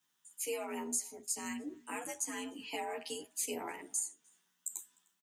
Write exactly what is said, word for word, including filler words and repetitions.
Theorems for time are the time hierarchy theorems.